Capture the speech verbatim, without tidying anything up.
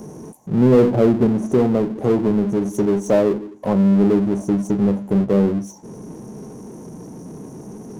Neo-pagans still make pilgrimages to the site on religiously significant days.